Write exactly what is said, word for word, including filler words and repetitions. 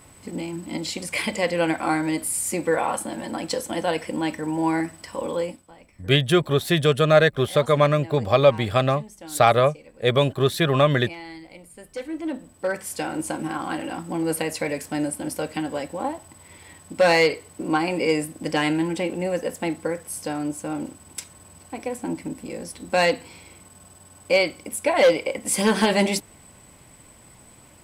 Good name. And she just got it tattooed on her arm, and it's super awesome. And like just when I thought I couldn't like her more, totally like her. Biju Krushi Yojanare Krusakamananku bhala bihana, sara, ebong krushi runa milit. And it's different than a birthstone somehow. I don't know. One of the sites tried to explain this, and I'm still kind of like, what? But mine is the diamond, which I knew was it's my birthstone, so I'm, I guess I'm confused. But it it's good. It's had a lot of interest.